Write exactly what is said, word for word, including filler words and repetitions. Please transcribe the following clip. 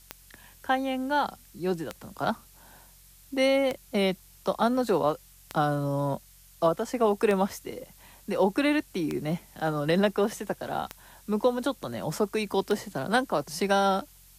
開演がよじだったのかな。でえー、っと案の定はあの私が遅れまして、で遅れるっていうねあの連絡をしてたから、向こうもちょっとね遅く行こうとしてたら、なんか私が